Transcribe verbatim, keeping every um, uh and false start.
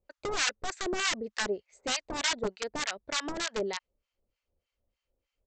ଅତି ଅଳ୍ପ ସମୟ ଭିତରେ ସେ ତାର ଯୋଗ୍ୟତାର ପ୍ରମାଣ ଦେଲା।